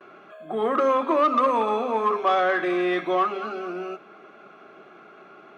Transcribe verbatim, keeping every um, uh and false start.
ಗುಡುಗು ನೂರ್ ಮಡಿಗೊಂಡ